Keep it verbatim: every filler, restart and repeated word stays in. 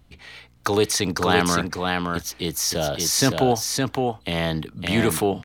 glitz and glamour. Glitz and glamour. It's it's, uh, it's simple, uh, simple and beautiful. And